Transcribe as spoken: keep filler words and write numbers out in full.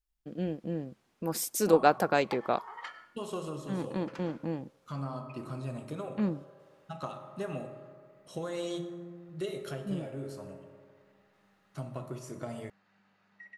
うんうん。もう湿度が高いというか。そうそうそうそうそう。うんうんうんうん。かなっていう感じじゃないけど、うんなんか、でも、ホエイで書いうん。てある、その、タンパク質含有